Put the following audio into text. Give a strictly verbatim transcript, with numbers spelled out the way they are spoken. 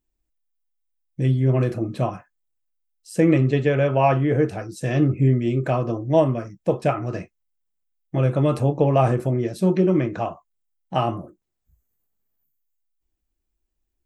你與我哋同在，聖靈藉著你話語去提醒、勸勉、教導、安慰、督責我哋。我哋咁樣禱告啦，係奉耶穌基督名求，阿門。